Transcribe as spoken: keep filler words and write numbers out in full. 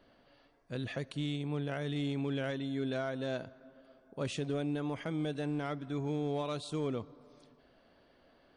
الحكيم العليم العلي الأعلى، وأشهد أن محمدًا عبده ورسوله